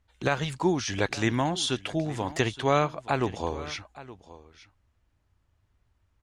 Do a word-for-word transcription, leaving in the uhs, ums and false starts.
La rive gauche du lac Léman se trouve en territoire allobroge.